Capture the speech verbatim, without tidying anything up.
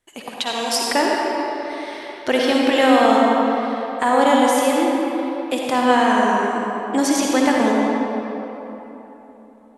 escuchar música. Por ejemplo, ahora recién estaba, no sé si cuenta como